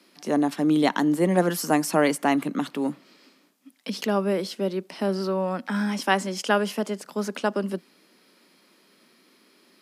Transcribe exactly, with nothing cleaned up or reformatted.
deiner Familie ansehen oder würdest du sagen, sorry, ist dein Kind, mach du? Ich glaube, ich wäre die Person, ah, ich weiß nicht, ich glaube, ich werde jetzt große Klappe und würde